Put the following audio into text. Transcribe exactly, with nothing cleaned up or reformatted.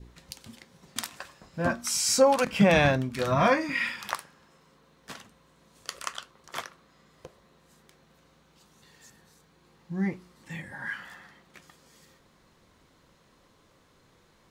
that soda can guy. Right there.